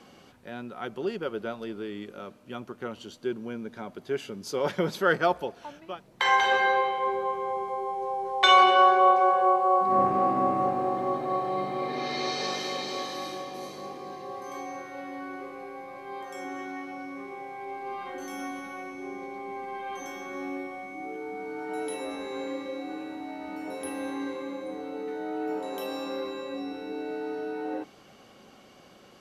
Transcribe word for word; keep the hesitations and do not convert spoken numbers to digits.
And I believe evidently the uh, young percussionist did win the competition, so it was very helpful. But